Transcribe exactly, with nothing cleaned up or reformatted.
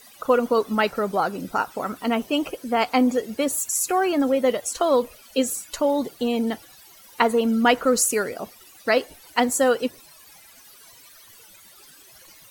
quote-unquote microblogging platform. And I think that, and this story in the way that it's told is told in as a micro serial, right? And so if